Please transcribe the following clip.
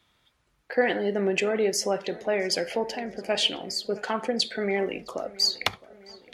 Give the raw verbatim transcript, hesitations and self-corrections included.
Currently, the majority of selected players are full-time professionals with Conference Premier League clubs.